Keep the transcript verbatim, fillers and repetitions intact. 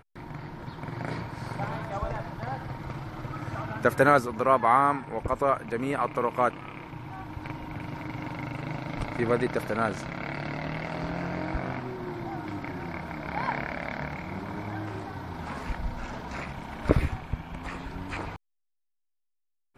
تفتناز اضراب عام وقطع جميع الطرقات في وادي تفتناز.